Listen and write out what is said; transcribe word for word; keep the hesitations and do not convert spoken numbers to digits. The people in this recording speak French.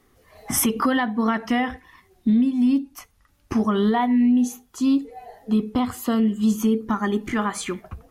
Ses collaborateurs militent pour l'amnistie des personnes visées par l'épuration.